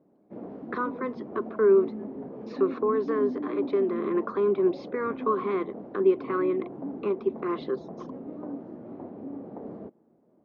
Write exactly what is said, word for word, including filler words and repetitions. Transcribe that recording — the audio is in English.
Conference approved Sforza's agenda and acclaimed him spiritual head of the Italian anti-fascists.